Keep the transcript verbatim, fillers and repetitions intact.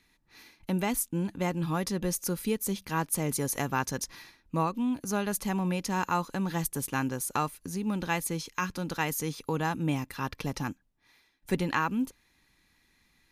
Im Westen werden heute bis zu vierzig Grad Celsius erwartet. Morgen soll das Thermometer auch im Rest des Landes auf siebenunddreißig, achtunddreißig oder mehr Grad klettern. Für den Abend